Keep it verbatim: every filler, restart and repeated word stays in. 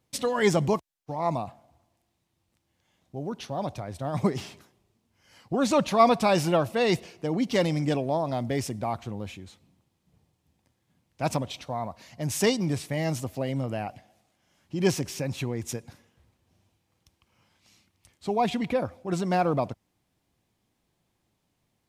story is a book of trauma. Well, we're traumatized, aren't we? We're so traumatized in our faith that we can't even get along on basic doctrinal issues. That's how much trauma. And Satan just fans the flame of that. He just accentuates it. So why should we care? What does it matter about the